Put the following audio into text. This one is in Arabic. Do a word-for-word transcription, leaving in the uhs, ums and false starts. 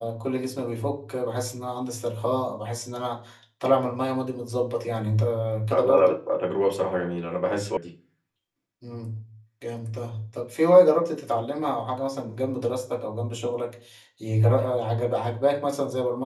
آه، كل جسمي بيفك، بحس ان انا عندي استرخاء، بحس ان انا طالع من الميه مودي متظبط. يعني انت لا كده لا لا، برضو؟ بتبقى تجربة بصراحة جميلة، أنا بحس دي. امم جامد ده. طب في هواية جربت تتعلمها او حاجة مثلا جنب دراستك او جنب شغلك، يجر- عجب عجباك مثلا زي برمجة